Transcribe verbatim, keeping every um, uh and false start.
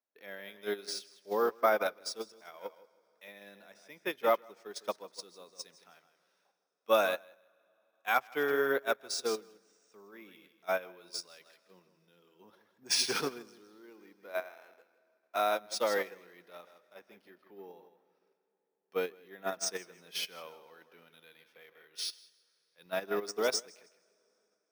airing. There's four or five episodes out, and I think they dropped the first couple episodes all at the same time. But after episode three, I was like, oh no, the show is really bad. I'm sorry, Hilary Duff. I think you're cool, but you're not saving this show or doing it any favors. And neither was the rest of the